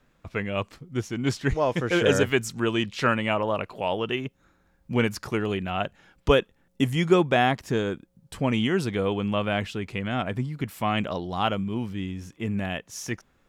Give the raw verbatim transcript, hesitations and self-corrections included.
upping up this industry. Well, for sure. As if it's really churning out a lot of quality when it's clearly not. But if you go back to twenty years ago when Love Actually came out, I think you could find a lot of movies in that six